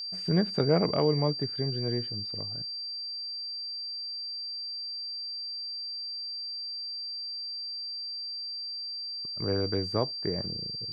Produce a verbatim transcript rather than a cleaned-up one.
بس نفسي اجرب اول مالتي فريم جنريشن بصراحه يعني. ب- بالظبط يعني.